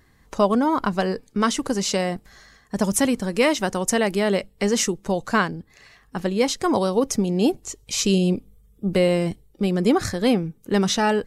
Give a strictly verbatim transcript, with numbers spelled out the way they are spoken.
פורנו, אבל משהו כזה שאתה רוצה להתרגש ואתה רוצה להגיע לאיזשהו פורקן. אבל יש גם עוררות מינית שהיא במימדים אחרים. למשל,